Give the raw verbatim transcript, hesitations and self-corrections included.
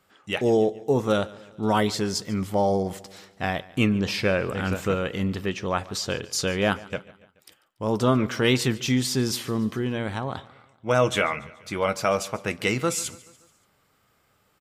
yeah. or other writers involved uh, in the show exactly. and for individual episodes. So yeah, yep. well done. Creative juices from Bruno Heller. Well, John, do you want to tell us what they gave us?